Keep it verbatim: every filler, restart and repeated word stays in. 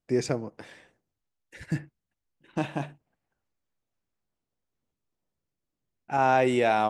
Tienes amor. Ay,